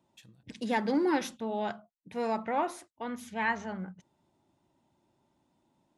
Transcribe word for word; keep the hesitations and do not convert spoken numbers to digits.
Я думаю, что твой вопрос, он связан